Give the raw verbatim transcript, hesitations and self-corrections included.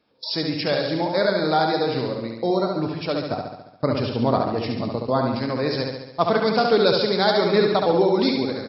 Sedicesimo, era nell'aria da giorni, ora l'ufficialità. Francesco Moraglia, cinquantotto anni, genovese, ha frequentato il seminario nel capoluogo ligure,